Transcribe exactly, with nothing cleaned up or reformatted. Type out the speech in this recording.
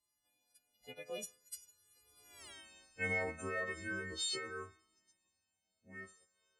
typically. And I'll grab it here in the center with